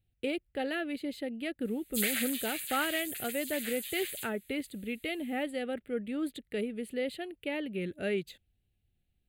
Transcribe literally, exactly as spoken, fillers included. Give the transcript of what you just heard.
एक कला विशेषज्ञक रूपमे हुनका फार एंड अवे द greatest artist Britain has ever produced कहि विश्लेषण कयल गेल अछि।